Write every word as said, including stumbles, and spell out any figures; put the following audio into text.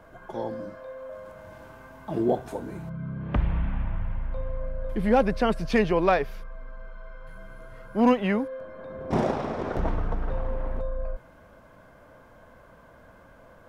come and work for me. If you had the chance to change your life, wouldn't you?